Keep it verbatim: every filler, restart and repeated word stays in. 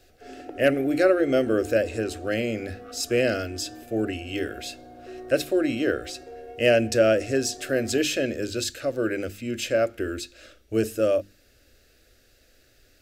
And we got to remember that his reign spans forty years. That's forty years. And uh, his transition is just covered in a few chapters with uh,